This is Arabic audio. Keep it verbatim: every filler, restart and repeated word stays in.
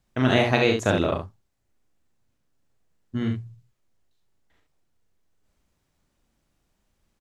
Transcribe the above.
يعمل اي حاجه يتسلى، اه. امم.